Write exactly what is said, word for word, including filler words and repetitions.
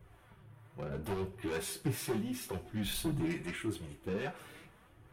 Voilà, donc spécialiste en plus des, des choses militaires.